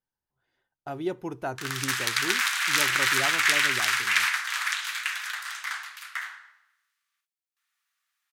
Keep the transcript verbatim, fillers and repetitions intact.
Havia portat un dit als ulls i els retirava ple de llàgrimes.